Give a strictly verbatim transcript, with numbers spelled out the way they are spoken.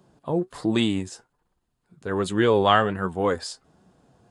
Oh, please. There was real alarm in her voice.